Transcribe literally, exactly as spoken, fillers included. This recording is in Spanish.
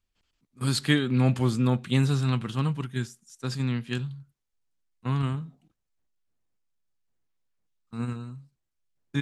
No, es que no, pues no piensas en la persona porque es- estás siendo infiel. No, no. Ah,